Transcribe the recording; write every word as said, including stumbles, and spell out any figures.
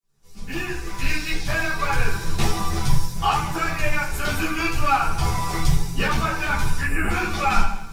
Biz birlikte yaparız. Antalya'ya sözümüz var. Yapacak gücümüz var.